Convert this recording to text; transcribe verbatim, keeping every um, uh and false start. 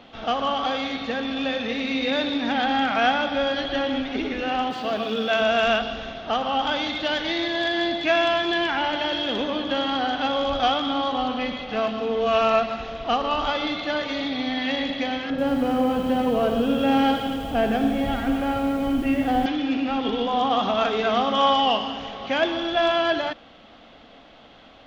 أرأيت الذي ينهى عبدا إذا صلى أرأيت إن كان على الهدى أو أمر بالتقوى أرأيت إن كذب وتولى ألم يعلم بأن الله يرى كلا